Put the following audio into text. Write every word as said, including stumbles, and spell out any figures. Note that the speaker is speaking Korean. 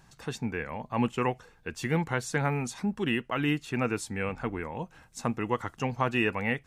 탓인데요. 아무쪼록 지금 발생한 산불이 빨리 진화됐으면 하고요. 산불과 각종 화재 예방에